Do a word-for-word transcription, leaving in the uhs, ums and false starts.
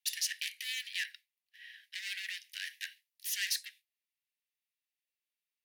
nostin sen eteen ja aloin odottaa, että saisiko